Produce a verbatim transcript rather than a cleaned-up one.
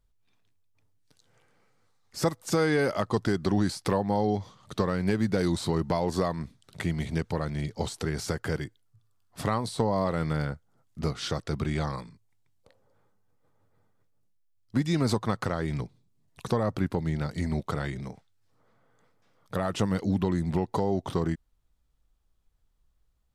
Srdce je ako tie druhy stromov, ktoré nevydajú svoj balzam, kým ich neporaní ostrie sekery. François-René de Chateaubriand. Vidíme z okna krajinu, ktorá pripomína inú krajinu. Kráčame údolím vlkov, ktorí